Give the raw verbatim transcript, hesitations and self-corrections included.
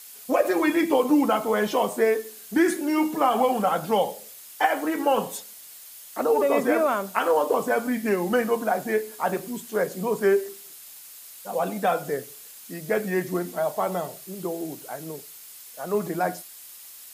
What do we need to do that to ensure, say, this new plan where we not draw every month? I don't want us every, I don't want us every day. We may not be like, say, I dey put stress. You know, say, our leaders there, he get the age when my father now, he don't old, I know. I know they like